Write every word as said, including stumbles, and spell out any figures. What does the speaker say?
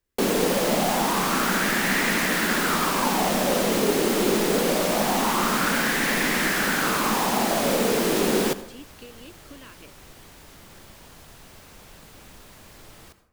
जीत के लिए खुला है।